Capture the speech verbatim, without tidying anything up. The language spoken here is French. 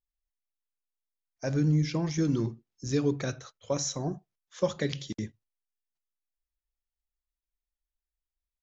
Avenue Jean Giono, zéro quatre, trois cents Forcalquier